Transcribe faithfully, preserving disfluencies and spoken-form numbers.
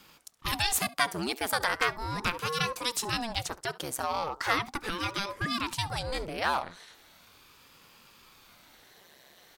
아들 셋 다 독립해서 나가고 남편이랑 둘이 지내는 게 적적해서 가을부터 반려견 훈이를 키우고 있는데요.